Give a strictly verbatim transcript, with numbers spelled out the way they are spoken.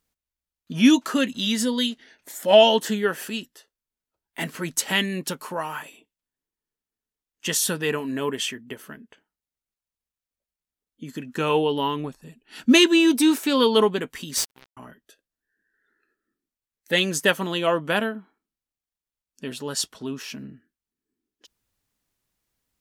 You could easily fall to your feet and pretend to cry just so they don't notice you're different. You could go along with it. Maybe you do feel a little bit of peace in your heart. Things definitely are better. There's less pollution.